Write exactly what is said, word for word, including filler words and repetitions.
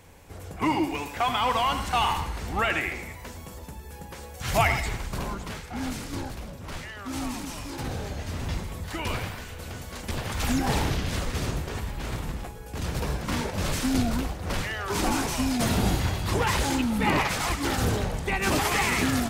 Who will come out on top? Ready. Fight! Good. Crash it back! Get him back!